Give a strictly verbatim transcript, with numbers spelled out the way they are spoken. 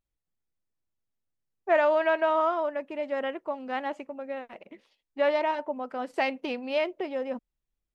Pero uno no, uno quiere llorar con ganas, así como que yo lloraba como con sentimiento, y yo, Dios.